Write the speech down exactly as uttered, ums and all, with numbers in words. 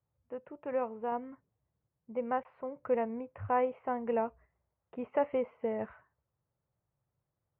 De toutes leurs âmes, des maçons que la mitraille cingla, qui s'affaissèrent.